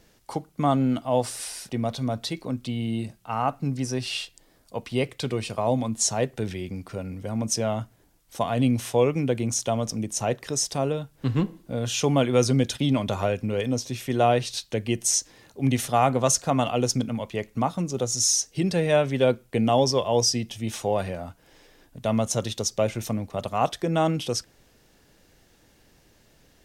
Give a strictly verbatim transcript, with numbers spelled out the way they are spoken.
Guckt man auf die Mathematik und die Arten, wie sich Objekte durch Raum und Zeit bewegen können. Wir haben uns ja vor einigen Folgen, da ging es damals um die Zeitkristalle, mhm. äh, schon mal über Symmetrien unterhalten. Du erinnerst dich vielleicht, da geht es um die Frage, was kann man alles mit einem Objekt machen, sodass es hinterher wieder genauso aussieht wie vorher. Damals hatte ich das Beispiel von einem Quadrat genannt. Das